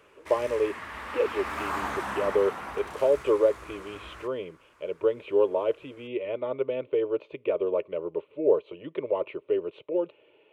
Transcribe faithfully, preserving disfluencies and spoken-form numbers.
Finally, get your T V together. It's called DirecTV Stream, and it brings your live T V and on-demand favorites together like never before, so you can watch your favorite sports